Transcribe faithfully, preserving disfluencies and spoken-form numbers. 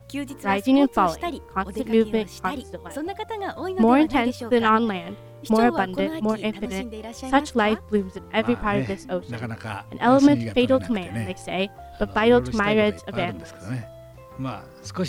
休日はスポーツをしたり、お出かけをしたり、そんな方が多いのではないでしょうか。More abundant, more infinite, such life blooms in every part of this ocean. An element fatal to man, they say, but vital to myriads of animals.